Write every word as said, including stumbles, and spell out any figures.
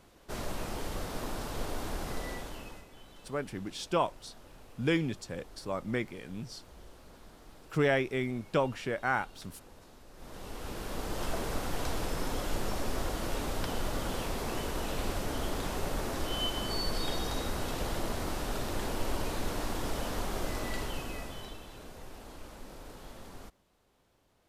to entry, which stops lunatics like Miggins creating dog shit apps and